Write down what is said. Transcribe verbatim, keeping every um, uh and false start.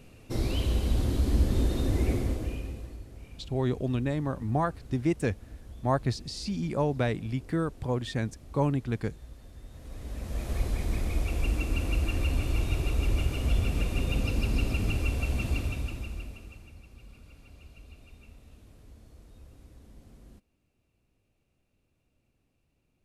Dus hoor je ondernemer Mark de Witte. Mark is C E O bij liqueurproducent Koninklijke.